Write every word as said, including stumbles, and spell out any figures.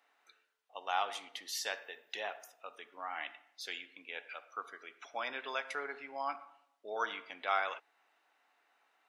allows you to set the depth of the grind. So you can get a perfectly pointed electrode if you want, or you can dial it.